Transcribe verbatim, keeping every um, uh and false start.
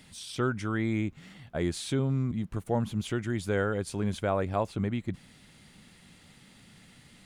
surgery. I assume you performed some surgeries there at Salinas Valley Health, so maybe you could